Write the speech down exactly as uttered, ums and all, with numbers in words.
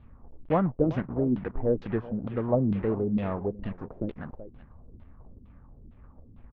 One doesn't read the Paris edition of the London Daily Mail with tense excitement.